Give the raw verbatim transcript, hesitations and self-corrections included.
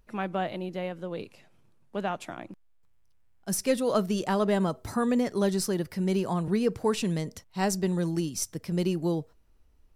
my butt any day of the week without trying. A schedule of the Alabama Permanent Legislative Committee on Reapportionment has been released. The committee will